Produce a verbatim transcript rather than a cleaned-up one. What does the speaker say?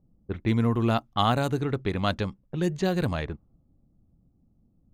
എതിർ ടീമിനോടുള്ള ആരാധകരുടെ പെരുമാറ്റം ലജ്ജാകരമായിരുന്നു.